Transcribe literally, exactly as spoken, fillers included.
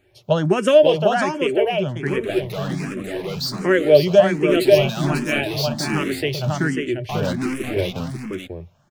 Well, it was almost well, it was almost All right, well, you got anything else you want that conversation? I'm sure you did. Push one.